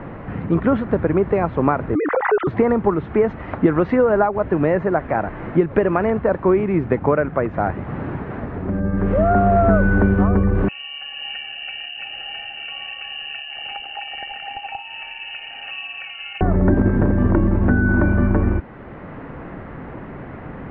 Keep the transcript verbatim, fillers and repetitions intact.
Incluso te permite asomarte. Los tienen por los pies y el rocío del agua te humedece la cara y el permanente arco iris decora el paisaje.